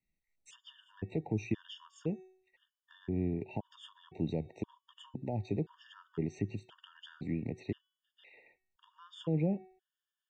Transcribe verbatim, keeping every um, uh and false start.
koşu yarışması e, hafta sonu yapılacaktı. Bahçede böyle sekiz yüz metre. Bundan sonra